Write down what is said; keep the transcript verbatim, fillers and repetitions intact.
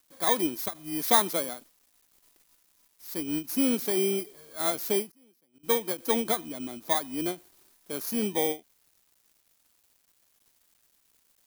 九年十二月三十日，成千四誒、啊、四川成都嘅中級人民法院呢，就宣布